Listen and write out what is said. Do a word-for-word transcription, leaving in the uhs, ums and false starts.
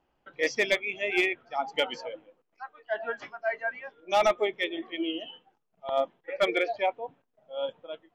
कैसे लगी है ये जांच का विषय है। कोई कैजुअलिटी बताई जा रही है? ना ना कोई कैजुअलिटी नहीं है। प्रथम दृष्टया तो इस तरह की